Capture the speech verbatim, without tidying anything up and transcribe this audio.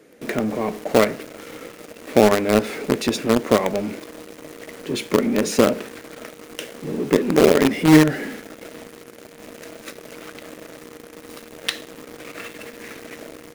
come up quite far enough, which is no problem. Just bring this up a little bit more in here.